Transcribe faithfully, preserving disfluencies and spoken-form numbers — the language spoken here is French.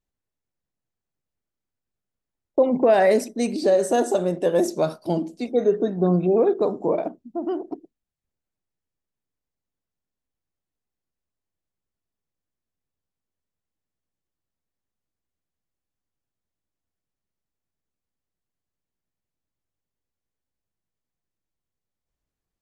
Comme quoi, explique ça, ça ça m'intéresse par contre. Tu fais des trucs dangereux comme quoi?